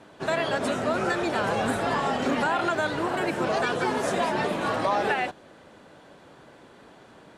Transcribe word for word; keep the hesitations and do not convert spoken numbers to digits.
La Gioconda a Milano, rubarla dal Louvre e riportarla in museo.